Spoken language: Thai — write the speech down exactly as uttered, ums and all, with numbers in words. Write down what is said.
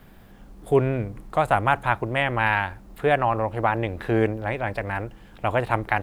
คุณก็สามารถพาคุณแม่มาเพื่อนอนโรงพยาบาลหนึ่งคืนหลังจากนั้นเราก็จะทำการ